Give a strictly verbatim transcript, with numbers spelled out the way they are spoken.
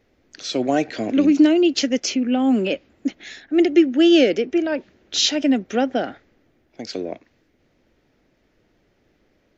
So why can't Look, we... we've known each other too long. It, I mean, it'd be weird. It'd be like shagging a brother. Thanks a lot.